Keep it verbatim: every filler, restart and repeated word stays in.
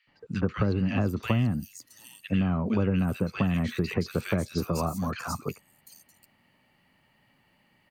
the president has a plan. And now, whether or not that plan actually takes effect is a lot more complicated.